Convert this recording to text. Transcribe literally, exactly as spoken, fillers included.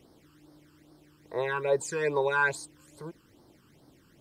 And I'd say in the last